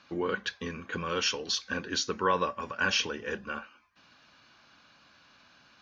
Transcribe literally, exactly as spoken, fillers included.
Worked in commercials and is the brother of Ashley Edner.